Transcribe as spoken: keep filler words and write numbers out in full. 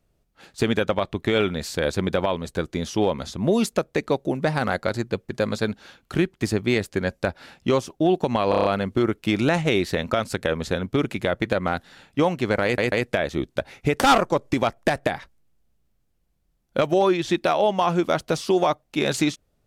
Se, mitä tapahtui Kölnissä ja se, mitä valmisteltiin Suomessa. Muistatteko, kun vähän aikaa sitten pitämäsen kryptisen viestin, että jos ulkomaalainen pyrkii läheiseen kanssakäymiseen, niin pyrkikää pitämään jonkin verran etäisyyttä. He tarkoittivat tätä. Ja voi sitä oma hyvästä suvakkien siis